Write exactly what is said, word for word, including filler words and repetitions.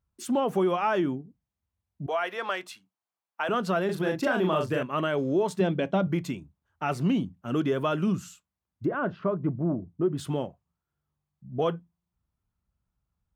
small for your eye, but I dey mighty. I don challenge plenty animals them, and I wash them better beating. As me, I know they ever lose. The ant shock the bull, no be small. But